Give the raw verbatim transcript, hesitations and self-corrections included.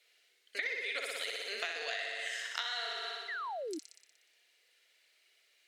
Very beautifully, by the way. Um,